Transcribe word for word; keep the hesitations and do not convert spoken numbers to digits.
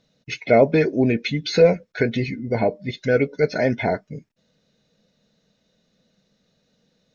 Ich glaube, ohne Piepser könnte ich überhaupt nicht mehr rückwärts einparken.